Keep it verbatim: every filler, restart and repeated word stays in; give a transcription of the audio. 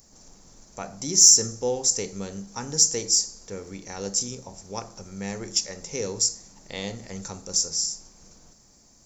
But this simple statement understates the reality of what a marriage entails and encompasses.